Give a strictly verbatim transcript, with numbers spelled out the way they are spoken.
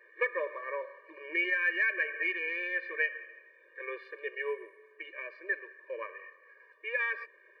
လွတ်တော်မှာတော့နေရာရနိုင်သေးတယ်ဆိုတဲ့ဒီလိုစနစ်မျိုးကို P R စနစ်လို့ခေါ်ပါတယ် P R